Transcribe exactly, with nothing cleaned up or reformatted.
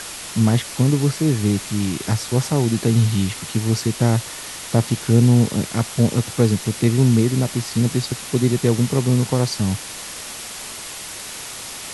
Mas quando você vê que a sua saúde está em risco, que você está tá ficando a ponto, por exemplo, eu teve um medo na piscina, pessoa que poderia ter algum problema no coração.